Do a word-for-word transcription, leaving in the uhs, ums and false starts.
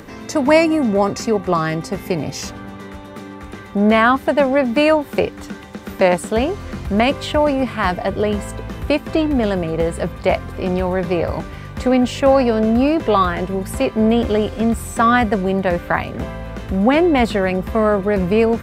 to where you want your blind to finish. Now for the reveal fit. Firstly, make sure you have at least fifty millimeters of depth in your reveal to ensure your new blind will sit neatly inside the window frame. When measuring for a reveal